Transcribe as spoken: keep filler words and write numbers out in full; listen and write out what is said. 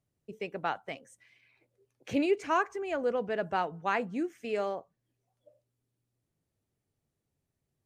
you think about things. Can you talk to me a little bit about why you feel